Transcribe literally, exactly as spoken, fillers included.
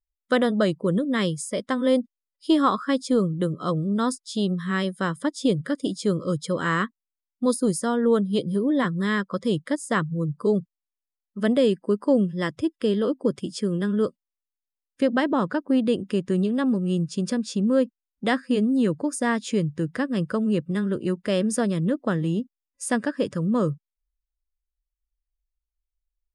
và đòn bẩy của nước này sẽ tăng lên khi họ khai trương đường ống Nord Stream hai và phát triển các thị trường ở châu Á. Một rủi ro luôn hiện hữu là Nga có thể cắt giảm nguồn cung. Vấn đề cuối cùng là thiết kế lỗi của thị trường năng lượng. Việc bãi bỏ các quy định kể từ những năm một nghìn chín trăm chín mươi đã khiến nhiều quốc gia chuyển từ các ngành công nghiệp năng lượng yếu kém do nhà nước quản lý sang các hệ thống mở.